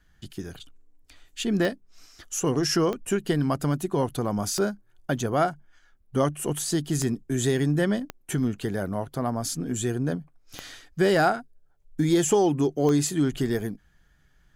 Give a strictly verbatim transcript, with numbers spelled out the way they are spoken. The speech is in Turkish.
ikidir. Şimdi soru şu: Türkiye'nin matematik ortalaması acaba dört yüz otuz sekizin üzerinde mi? Tüm ülkelerin ortalamasının üzerinde mi? Veya üyesi olduğu O E C D ülkelerin